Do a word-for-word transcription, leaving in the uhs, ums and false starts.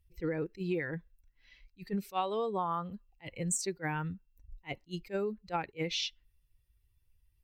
throughout the year. You can follow along at Instagram at eco dot ish.